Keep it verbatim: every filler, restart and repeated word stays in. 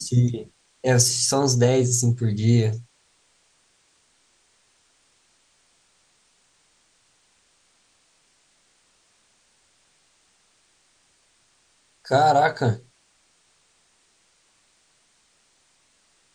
Se, é, eu assisti só uns dez assim, por dia. Caraca,